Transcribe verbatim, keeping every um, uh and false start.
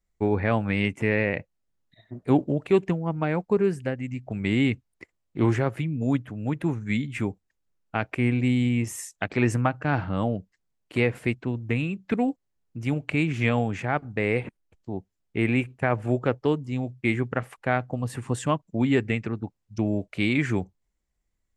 Pô, realmente é. Eu, o que eu tenho a maior curiosidade de comer, eu já vi muito, muito vídeo, aqueles, aqueles macarrão que é feito dentro de um queijão já aberto. Ele cavuca todinho o queijo para ficar como se fosse uma cuia dentro do, do queijo.